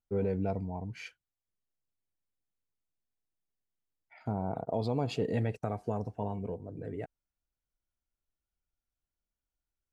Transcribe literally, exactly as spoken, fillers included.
Böyle evler mi varmış? Ha, o zaman şey emek taraflarda falandır onların evi ya.